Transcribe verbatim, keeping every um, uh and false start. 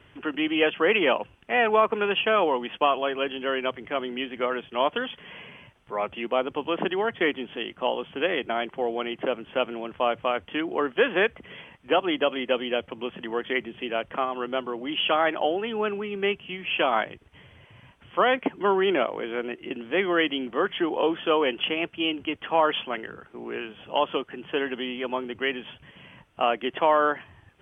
for B B S Radio. And welcome to the show where we spotlight legendary and up-and-coming music artists and authors. Brought to you by the Publicity Works Agency. Call us today at nine four one, eight seven seven, one five five two or visit w w w dot publicity works agency dot com. Remember, we shine only when we make you shine. Frank Marino is an invigorating virtuoso and champion guitar slinger who is also considered to be among the greatest uh, guitar